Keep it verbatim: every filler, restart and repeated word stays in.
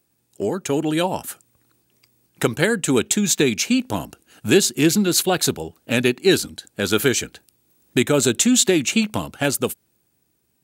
or totally off. Compared to a two-stage heat pump, this isn't as flexible and it isn't as efficient, because a two-stage heat pump has the